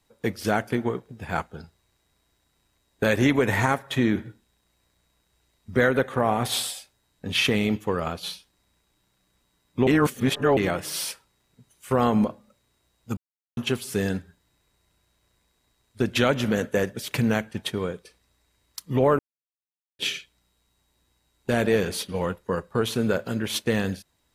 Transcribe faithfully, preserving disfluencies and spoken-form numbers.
exactly what would happen. That he would have to bear the cross and shame for us. Lord, free us from the bondage of sin, the judgment that is connected to it. Lord, that is, Lord, for a person that understands